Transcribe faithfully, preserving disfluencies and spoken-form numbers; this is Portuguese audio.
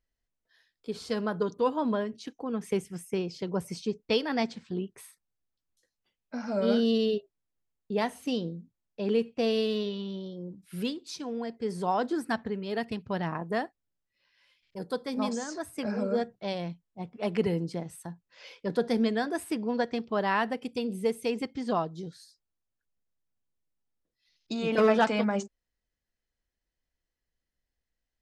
que chama Doutor Romântico. Não sei se você chegou a assistir, tem na Netflix. Aham. E, e assim, ele tem vinte e um episódios na primeira temporada. Eu tô terminando Nossa. a Aham. segunda. É, é, é grande essa. Eu tô terminando a segunda temporada, que tem dezesseis episódios. E ele Então eu vai já ter tô. mais.